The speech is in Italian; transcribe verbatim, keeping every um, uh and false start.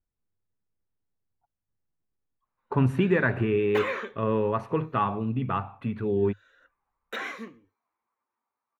Considera che eh, ascoltavo un dibattito